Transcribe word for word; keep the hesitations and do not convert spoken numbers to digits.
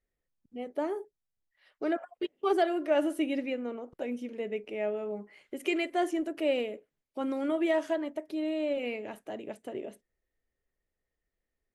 ¿Neta? Bueno, para mí no es algo que vas a seguir viendo, ¿no? Tangible de que a huevo. Es que neta siento que cuando uno viaja, neta quiere gastar y gastar y gastar.